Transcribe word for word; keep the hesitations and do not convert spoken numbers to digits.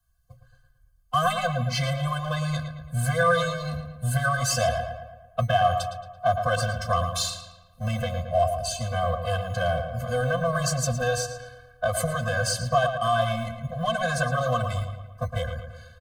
I am genuinely very, very sad about uh, President Trump's leaving office, you know, and uh, there are a number of reasons of this, uh, for this, but I, one of it is I really want to be prepared.